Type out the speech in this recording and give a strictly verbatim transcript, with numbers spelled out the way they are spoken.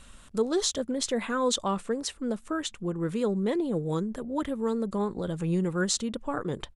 The list of Mister Howe's offerings from the first would reveal many a one that would have run the gauntlet of a university department.